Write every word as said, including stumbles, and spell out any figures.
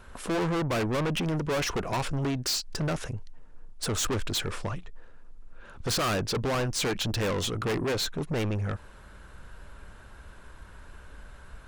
for her by rummaging in the brushwood often leads to nothing, so swift is her flight. Besides, a blind search entails a great risk of maiming her.